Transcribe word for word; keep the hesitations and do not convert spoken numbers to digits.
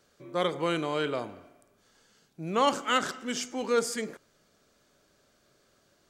Darch boin oilam. Noch acht Mischpuches sind